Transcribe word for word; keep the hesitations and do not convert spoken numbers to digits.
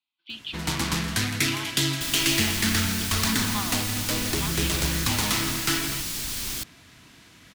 Feature.